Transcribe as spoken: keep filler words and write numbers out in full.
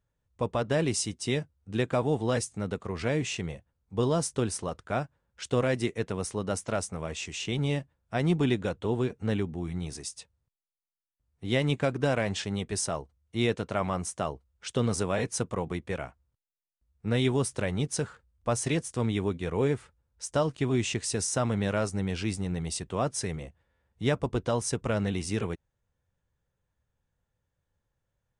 Попадались и те, для кого власть над окружающими была столь сладка, что ради этого сладострастного ощущения они были готовы на любую низость. Я никогда раньше не писал, и этот роман стал, что называется, пробой пера. На его страницах, посредством его героев, сталкивающихся с самыми разными жизненными ситуациями, я попытался проанализировать